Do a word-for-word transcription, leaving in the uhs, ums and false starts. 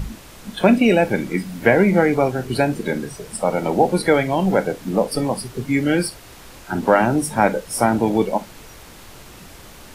twenty eleven is very, very well represented in this list. I don't know what was going on, whether lots and lots of perfumers and brands had sandalwood